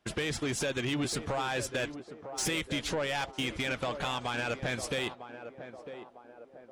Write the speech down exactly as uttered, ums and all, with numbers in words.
basically said that he was surprised that safety Troy Apke at the N F L Combine out of Penn State